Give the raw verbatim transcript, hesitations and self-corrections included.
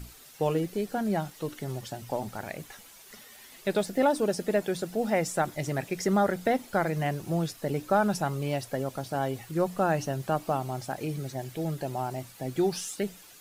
politiikan ja tutkimuksen konkareita. Ja tuossa tilaisuudessa pidetyissä puheissa esimerkiksi Mauri Pekkarinen muisteli kansanmiestä, joka sai jokaisen tapaamansa ihmisen tuntemaan, että Jussi